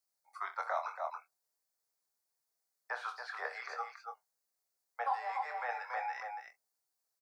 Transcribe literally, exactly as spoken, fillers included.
følt dig gammel, gammel. Jeg synes, det sker hele tiden. Men det er ikke, men, men, men